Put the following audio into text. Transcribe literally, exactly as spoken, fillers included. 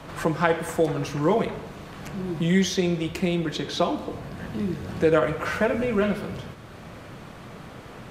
from high-performance rowing mm. using the Cambridge example mm. that are incredibly relevant.